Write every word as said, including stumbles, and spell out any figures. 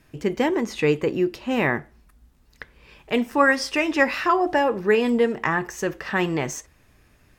to demonstrate that you care. And for a stranger, how about random acts of kindness?